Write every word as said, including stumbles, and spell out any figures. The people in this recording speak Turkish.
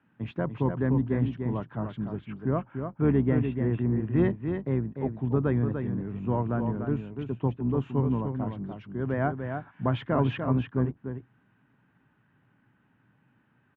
İşte problemli genç kulak karşımıza çıkıyor. Böyle gençlerimizi ev, okulda da yönetemiyoruz, zorlanıyoruz. İşte toplumda sorun olarak karşımıza çıkıyor veya başka alışkanlıkları